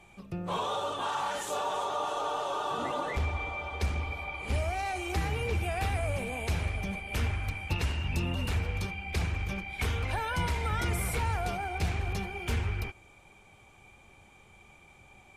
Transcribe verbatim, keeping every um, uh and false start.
Oh, my soul. Yeah, yeah, yeah. Oh, my soul.